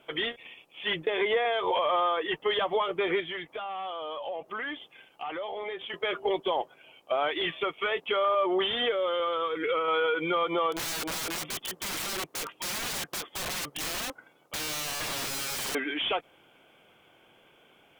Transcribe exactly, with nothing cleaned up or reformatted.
Si derrière, euh, il peut y avoir des résultats euh, en plus, alors on est super content. Euh, il se fait que, oui, euh, euh, nos, nos, nos équipes performent bien. Euh, chaque